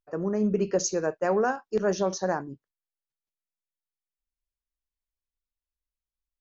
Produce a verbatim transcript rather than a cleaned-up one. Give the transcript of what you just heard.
amb una imbricació de teula i rajol ceràmic.